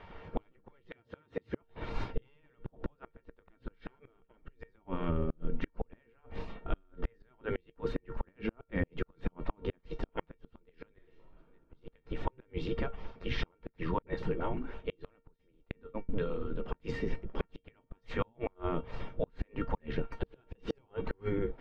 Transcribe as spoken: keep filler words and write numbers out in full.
Voilà, du coup, c'est ça, c'est sûr. Et elle propose en fait cette classe Cham, en plus des heures euh, du collège, euh, des heures de musique au sein du collège et du conservatoire Guilacite. En fait, ce sont des jeunes élèves qui font de la musique, qui chantent, qui jouent un instrument et ils ont la possibilité de, donc, de, de pratiquer, pratiquer leur passion euh, au sein du collège. C'est un festival que vous